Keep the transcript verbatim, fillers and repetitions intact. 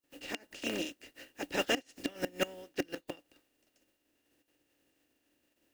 cas cliniques apparaissent dans le nord de l'Europe.